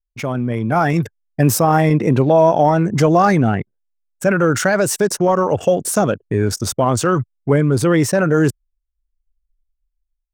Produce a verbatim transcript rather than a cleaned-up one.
on May ninth and signed into law on July ninth. Senator Travis Fitzwater of Holt Summit is the sponsor when Missouri Senators